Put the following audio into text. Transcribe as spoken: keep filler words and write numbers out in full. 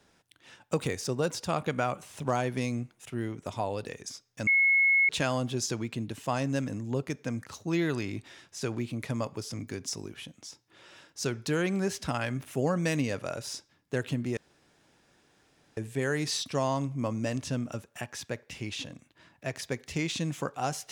Okay, so let's talk about thriving through the holidays and challenges so we can define them and look at them clearly so we can come up with some good solutions. So during this time, for many of us, there can be a, a very strong momentum of expectation. Expectation for us